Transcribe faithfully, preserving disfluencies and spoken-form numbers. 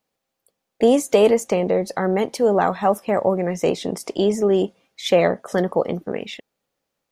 These data standards are meant to allow healthcare organizations to easily share clinical information.